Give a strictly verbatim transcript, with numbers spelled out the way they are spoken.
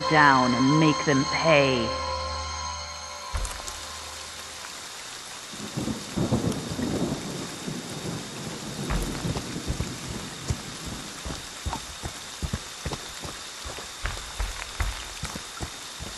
down and make them pay.